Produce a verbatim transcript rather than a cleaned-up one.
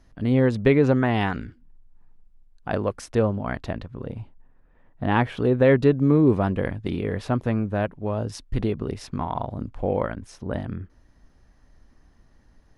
An ear as big as a man. I looked still more attentively, and actually there did move under the ear something that was pitiably small and poor and slim.